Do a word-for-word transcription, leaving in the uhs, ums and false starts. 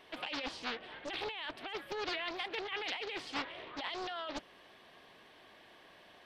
أي شيء، نحن أطفال سوريا نقدر نعمل أي شيء، لأنه